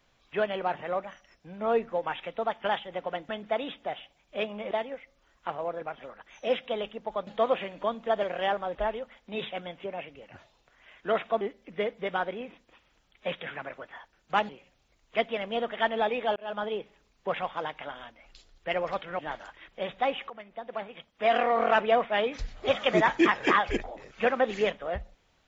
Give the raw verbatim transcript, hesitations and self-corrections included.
Yo en el Barcelona no oigo más que toda clase de comentaristas en horarios a favor del Barcelona. Es que el equipo con todos en contra del Real Madrid ni se menciona siquiera. Los de, de Madrid, esto es una vergüenza. Van, ¿qué tiene miedo que gane la Liga el Real Madrid? Pues ojalá que la gane. Pero vosotros no nada. Estáis comentando, parece que perros rabiados ahí. Es que me da asco. Yo no me divierto, ¿eh?